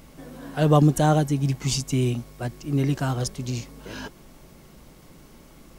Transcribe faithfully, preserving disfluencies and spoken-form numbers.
album tsa ka tse ke di pushitseng but in le ka studio.